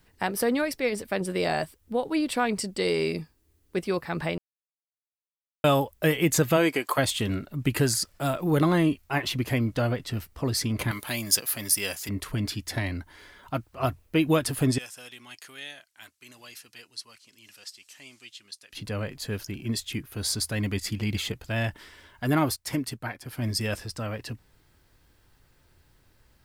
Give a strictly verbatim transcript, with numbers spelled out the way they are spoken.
Um, so in your experience at Friends of the Earth, what were you trying to do with your campaign? Well, it's a very good question, because uh, when I actually became Director of Policy and Campaigns at Friends of the Earth in twenty ten, I'd, I'd be, worked at Friends of the Earth early in my career. I'd been away for a bit, was working at the University of Cambridge and was Deputy Director of the Institute for Sustainability Leadership there. And then I was tempted back to Friends of the Earth as Director.